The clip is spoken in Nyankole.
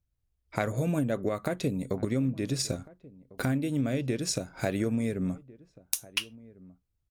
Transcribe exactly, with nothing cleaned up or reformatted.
Hariho omwenda gwa kateni oguri omu dirisa kandi enyuma y'edirisa hariyo omwirima.